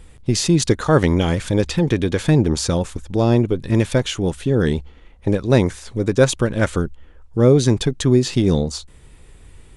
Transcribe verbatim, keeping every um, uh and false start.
He seized a carving knife and attempted to defend himself with blind but ineffectual fury, and at length, with a desperate effort, rose and took to his heels.